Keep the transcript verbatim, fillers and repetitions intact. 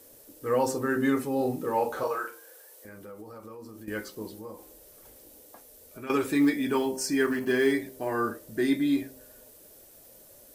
They're also very beautiful. They're all colored, and uh, we'll have those at the expo as well. Another thing that you don't see every day are baby